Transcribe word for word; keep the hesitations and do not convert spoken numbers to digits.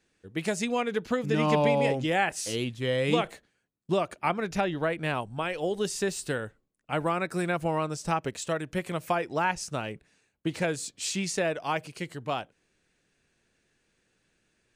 because he wanted to prove that no, he could beat me. Yes. A J. Look, look, I'm going to tell you right now, my oldest sister, ironically enough, while we're on this topic, started picking a fight last night because she said, oh, I could kick your butt.